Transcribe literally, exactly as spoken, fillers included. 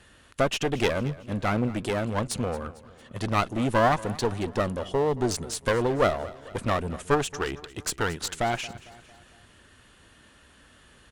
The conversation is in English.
fetched it again, and Diamond began once more, and did not leave off until he had done the whole business fairly well, if not in a first-rate, experienced fashion.